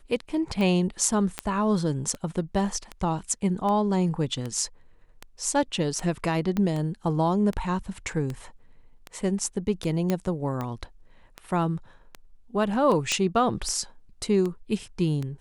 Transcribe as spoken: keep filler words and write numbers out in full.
It contained some thousands of the best thoughts in all languages, such as have guided men along the path of truth since the beginning of the world, from "What ho, she bumps!" to "Ich dien,